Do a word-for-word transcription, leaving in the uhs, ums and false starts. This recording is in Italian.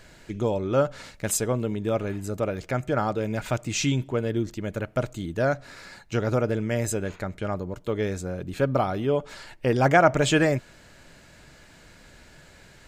gol, che è il secondo miglior realizzatore del campionato e ne ha fatti cinque nelle ultime tre partite, giocatore del mese del campionato portoghese di febbraio. E la gara precedente